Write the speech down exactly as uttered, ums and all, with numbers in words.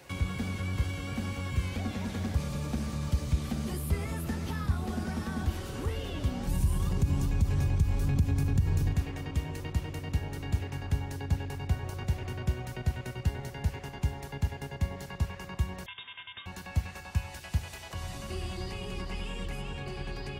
Believe, believe, believe.